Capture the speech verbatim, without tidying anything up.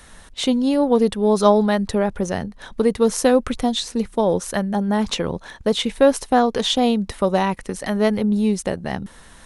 She knew what it was all meant to represent, but it was so pretentiously false and unnatural that she first felt ashamed for the actors and then amused at them.